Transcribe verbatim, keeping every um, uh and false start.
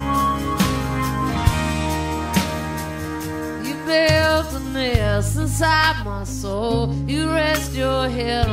You built a nest inside my soul. You rest your head